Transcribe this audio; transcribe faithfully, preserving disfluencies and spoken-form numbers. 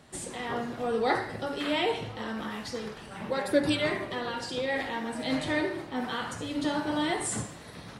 Um, or the work of E A. Um, I actually worked for Peter uh, last year um, as an intern um, at the Evangelical Alliance.